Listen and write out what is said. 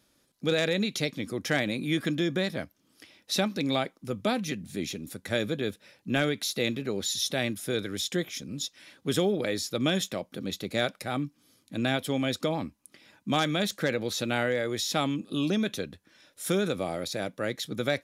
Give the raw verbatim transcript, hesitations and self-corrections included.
Without any technical training, you can do better. Something like the budget vision for COVID of no extended or sustained further restrictions was always the most optimistic outcome, and now it's almost gone. My most credible scenario is some limited further virus outbreaks with the vaccine.